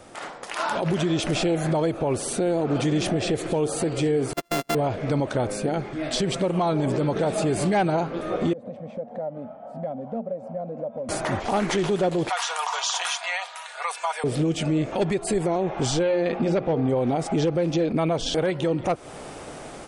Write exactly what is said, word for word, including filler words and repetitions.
Obudziliśmy się w nowej Polsce, obudziliśmy się w Polsce, gdzie była demokracja. Czymś normalnym w demokracji jest zmiana i jesteśmy świadkami zmiany, dobrej zmiany dla Polski. Andrzej Duda był także na Lubelszczyźnie, rozmawiał z ludźmi, obiecywał, że nie zapomni o nas i że będzie na nasz region patrzył.